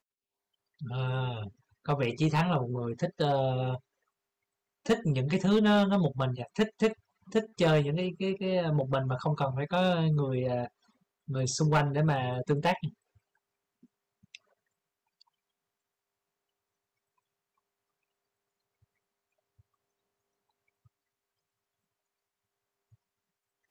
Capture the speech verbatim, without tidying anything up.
À, có vẻ Chí Thắng là một người thích ờ, thích những cái thứ nó nó một mình nha, thích thích thích chơi những cái cái cái một mình mà không cần phải có người ờ, người xung quanh để mà tương tác.